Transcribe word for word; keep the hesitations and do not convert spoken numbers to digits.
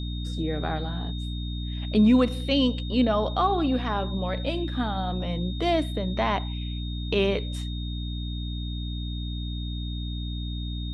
year of our lives. And you would think, you know, oh, you have more income and this and that. It